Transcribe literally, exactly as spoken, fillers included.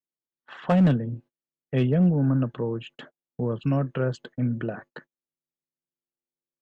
Finally, a young woman approached who was not dressed in black.